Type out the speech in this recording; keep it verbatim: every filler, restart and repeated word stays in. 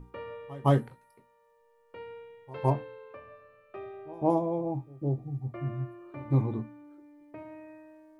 はい。あ、ああ、ほうほうほうほう。なるほど。